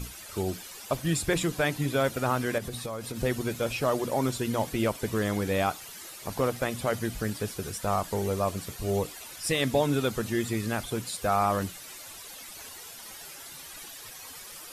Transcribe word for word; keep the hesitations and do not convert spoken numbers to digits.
Cool. A few special thank yous though for the one hundred episodes. Some people that the show would honestly not be off the ground without. I've got to thank Tofu Princess at the start for all their love and support. Sam Bonza, the producer, he's an absolute star. And